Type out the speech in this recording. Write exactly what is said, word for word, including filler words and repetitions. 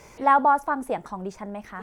แล้วบอสฟังเสียงของดิฉันไหมคะ